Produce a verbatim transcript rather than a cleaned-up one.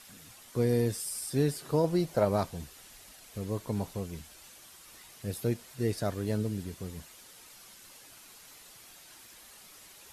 Pues es hobby, trabajo. Lo veo como hobby. Estoy desarrollando un videojuego.